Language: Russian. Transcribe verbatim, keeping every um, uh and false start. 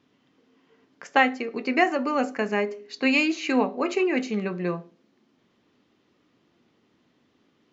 Кстати, у тебя забыла сказать, что я еще очень-очень люблю.